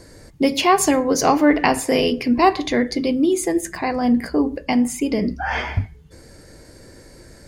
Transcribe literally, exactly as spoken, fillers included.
The Chaser was offered as a competitor to the Nissan Skyline Coupe and Sedan.